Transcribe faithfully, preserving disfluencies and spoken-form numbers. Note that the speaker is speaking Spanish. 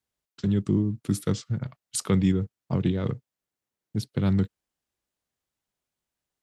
Toño, tú, tú estás ah, escondido, abrigado, esperando